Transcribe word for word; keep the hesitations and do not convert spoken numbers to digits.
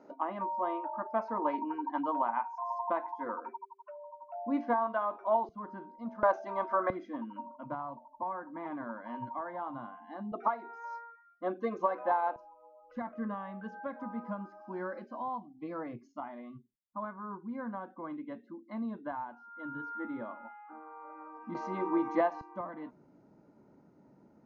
I am playing Professor Layton and the Last Spectre. We found out all sorts of interesting information about Bard Manor and Ariana and the pipes and things like that. Chapter nine, the Spectre becomes clear. It's all very exciting. However, we are not going to get to any of that in this video. You see, we just started